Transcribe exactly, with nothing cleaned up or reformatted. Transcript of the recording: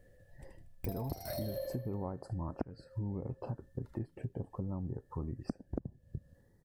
It also featured civil rights marchers who were attacked by District of Columbia police.